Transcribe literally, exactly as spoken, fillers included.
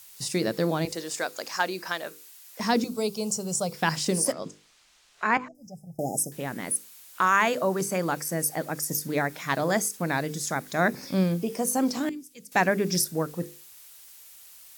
the street that they're wanting to disrupt? Like, how do you kind of, how do you break into this like fashion so, world? I have a different philosophy on this. I always say Luxus, at Luxus, we are a catalyst. We're not a disruptor. Mm. Because sometimes it's better to just work with